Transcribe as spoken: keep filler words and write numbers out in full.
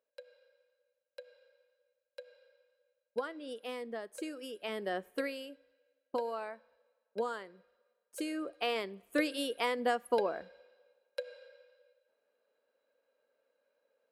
One E and a two E and a three, four, one, two and three E and a four.